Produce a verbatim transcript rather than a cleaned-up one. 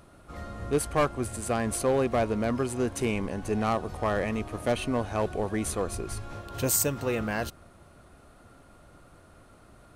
This park was designed solely by the members of the team and did not require any professional help or resources. Just simply imagine